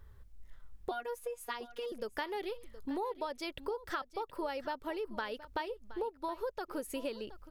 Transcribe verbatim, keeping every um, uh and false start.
ପଡ଼ୋଶୀ ସାଇକେଲ ଦୋକାନରେ ମୋ ବଜେଟ୍‌କୁ ଖାପ ଖୁଆଇବା ଭଳି ବାଇକ୍ ପାଇ ମୁଁ ବହୁତ ଖୁସି ହେଲି।